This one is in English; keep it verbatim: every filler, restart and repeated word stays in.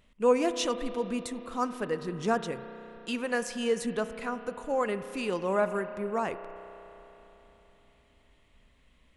Nor yet shall people be too confident in judging, even as he is who doth count the corn in field or ever it be ripe.